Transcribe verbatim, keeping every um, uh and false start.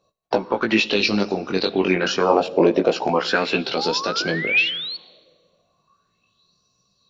Tampoc existeix una concreta coordinació de les polítiques comercials entre els estats membres.